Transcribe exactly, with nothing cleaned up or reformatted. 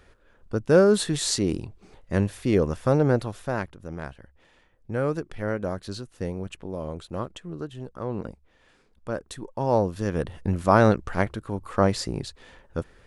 But those who see and feel the fundamental fact of the matter know that paradox is a thing which belongs not to religion only, but to all vivid and violent practical crises of